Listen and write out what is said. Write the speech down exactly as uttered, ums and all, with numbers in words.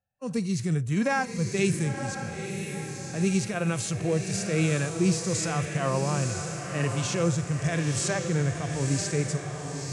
I don't think he's going to do that, but they think he's going to. I think he's got enough support to stay in at least till South Carolina. And if he shows a competitive second in a couple of these states,